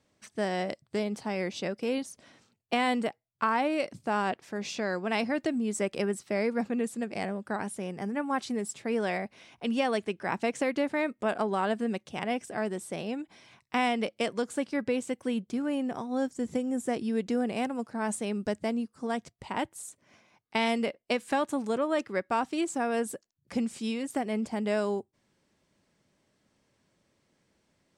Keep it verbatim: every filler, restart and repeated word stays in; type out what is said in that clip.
the the entire showcase. And I thought for sure when I heard the music, it was very reminiscent of Animal Crossing. And then I'm watching this trailer and yeah, like the graphics are different, but a lot of the mechanics are the same. And it looks like you're basically doing all of the things that you would do in Animal Crossing, but then you collect pets. And it felt a little like rip-offy, so I was confused that Nintendo